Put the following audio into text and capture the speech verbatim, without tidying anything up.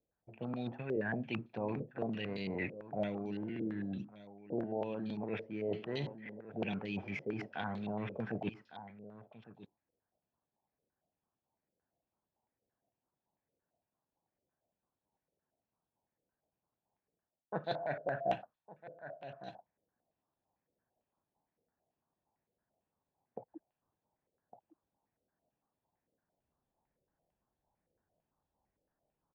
Hace muchos videos en TikTok donde Raúl tuvo el número siete durante dieciséis años consecutivos.